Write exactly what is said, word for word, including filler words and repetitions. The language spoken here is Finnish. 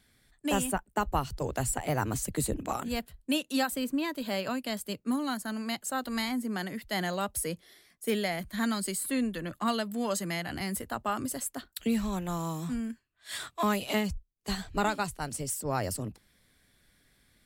niin. tässä tapahtuu tässä elämässä, kysyn vaan. Jep. Niin, ja siis mieti hei oikeasti, me ollaan saanut, me, saatu meidän ensimmäinen yhteinen lapsi silleen, että hän on siis syntynyt alle vuosi meidän ensitapaamisesta. Ihanaa. Mm. Ai että. Mä rakastan siis sua ja sun